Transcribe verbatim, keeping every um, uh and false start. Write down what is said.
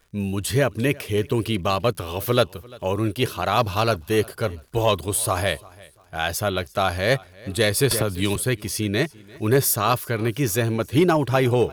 مجھے اپنے کھیتوں کی بابت غفلت اور ان کی خراب حالت دیکھ کر بہت غصہ ہے۔ ایسا لگتا ہے جیسے صدیوں سے کسی نے انہیں صاف کرنے کی زحمت ہی نہ اٹھائی ہو۔